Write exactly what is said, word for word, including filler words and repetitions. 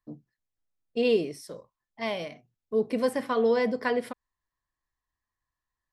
Isso. É. O que você falou é do Califórnia.